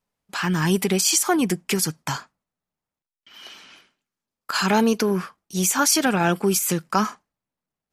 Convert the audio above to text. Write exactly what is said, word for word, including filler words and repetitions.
반 아이들의 시선이 느껴졌다. 가람이도 이 사실을 알고 있을까?